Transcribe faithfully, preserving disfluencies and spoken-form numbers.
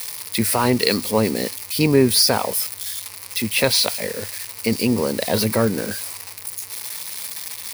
to find employment, he moved south to Cheshire in England as a gardener.